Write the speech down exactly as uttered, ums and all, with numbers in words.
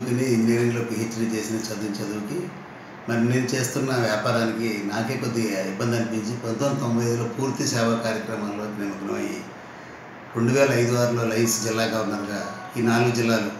ఇంజనీరింగ్లో పిహెచ్డీ చేసిన చదివిన చదువుకి మరి నేను చేస్తున్న వ్యాపారానికి నాకే కొద్దిగా ఇబ్బంది అనిపించి పంతొమ్మిది వందల తొంభై ఐదులో పూర్తి సేవా కార్యక్రమాల్లో నిమగ్నమయ్యి రెండు వేల ఐదు ఆరులో లైన్స్ జిల్లా గవర్నర్గా ఈ నాలుగు జిల్లాలు